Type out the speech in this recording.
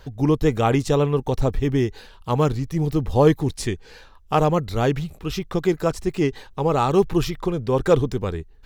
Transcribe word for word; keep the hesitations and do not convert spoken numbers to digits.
গুলোতে গাড়ি চালানোর কথা ভেবে আমার রীতিমতো ভয় করছে আর আমার ড্রাইভিং প্রশিক্ষকের কাছ থেকে আমার আরও প্রশিক্ষণের দরকার হতে পারে।